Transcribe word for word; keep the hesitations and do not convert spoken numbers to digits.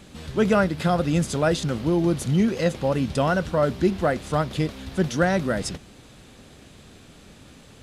We're going to cover the installation of Wilwood's new F-Body Dynapro Big Brake front kit for drag racing.